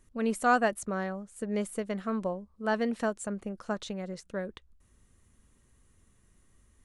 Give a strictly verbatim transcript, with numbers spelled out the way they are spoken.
When he saw that smile, submissive and humble, Levin felt something clutching at his throat.